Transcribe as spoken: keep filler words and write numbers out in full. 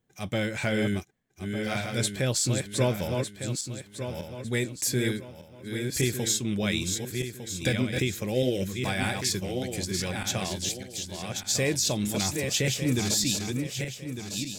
about how uh, uh, this person's brother went to pay for some wine, didn't pay for all of it by accident because they weren't charged, said something after checking the receipt,